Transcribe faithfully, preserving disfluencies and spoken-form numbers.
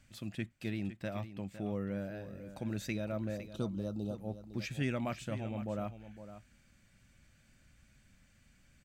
som tycker inte att de får eh, kommunicera med klubbledningen, och på tjugofyra matcher har man bara